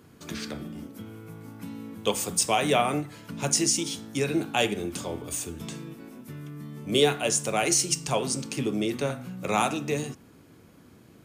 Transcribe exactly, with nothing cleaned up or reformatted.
gestanden. Doch vor zwei Jahren hat sie sich ihren eigenen Traum erfüllt. Mehr als dreißigtausend Kilometer radelte